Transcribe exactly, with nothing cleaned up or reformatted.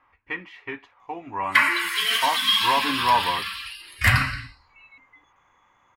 pinch hit home run of Robin Roberts.